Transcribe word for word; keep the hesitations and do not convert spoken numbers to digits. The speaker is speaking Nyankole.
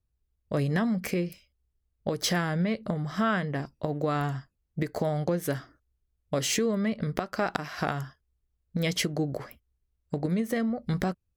oinamuke okyame omuhanda ogwa bikongoza oshuume mpaka aha Nyakigugwe ogumizemu mpaka